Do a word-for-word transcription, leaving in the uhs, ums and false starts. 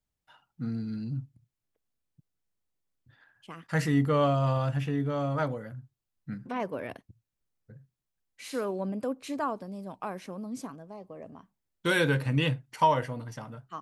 嗯，啥？他是一个他是一个外国人。嗯，外国人对是我们都知道的那种耳熟能详的外国人吗？对对对，肯定超耳熟能详的。好，